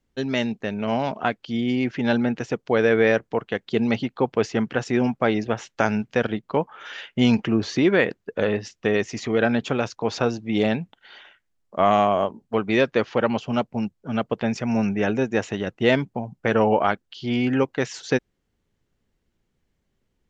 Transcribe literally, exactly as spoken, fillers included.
Realmente, ¿no? Aquí finalmente se puede ver porque aquí en México pues siempre ha sido un país bastante rico, inclusive este si se hubieran hecho las cosas bien, ah, olvídate, fuéramos una, pun- una potencia mundial desde hace ya tiempo, pero aquí lo que sucede